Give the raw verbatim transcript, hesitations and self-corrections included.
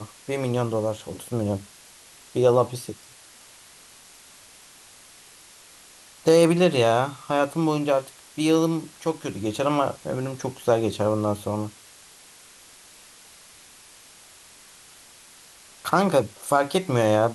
Bir milyon dolar. Otuz milyon. Bir yıl hapis yat- Değebilir ya. Hayatım boyunca artık bir yılım çok kötü geçer ama ömrüm çok güzel geçer bundan sonra. Kanka fark etmiyor ya.